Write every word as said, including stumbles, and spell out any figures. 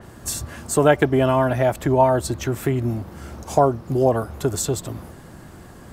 So that could be an hour and a half, two hours that you're feeding hard water to the system.